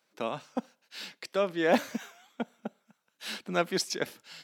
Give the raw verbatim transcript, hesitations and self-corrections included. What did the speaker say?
to kto wie, to napiszcie w